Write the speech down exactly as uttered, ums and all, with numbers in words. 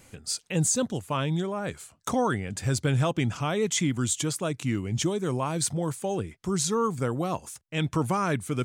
and simplifying your life. Corient has been helping high achievers just like you enjoy their lives more fully, preserve their wealth, and provide for the